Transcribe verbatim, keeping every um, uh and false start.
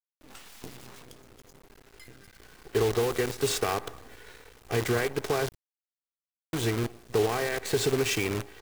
It'll go against the stop. I drag the plasma using the y-axis of the machine